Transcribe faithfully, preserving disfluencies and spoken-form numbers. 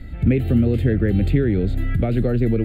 Made from military-grade materials, VisorGuard is able to